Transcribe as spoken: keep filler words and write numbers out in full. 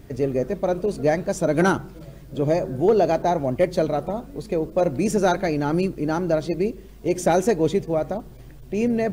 Jail गए थे, परंतु उस गैंग का सरगना जो है वो लगातार वांटेड चल रहा था। उसके ऊपर बीस हजार का इनामी इनाम राशि भी एक साल से घोषित हुआ था। टीम ने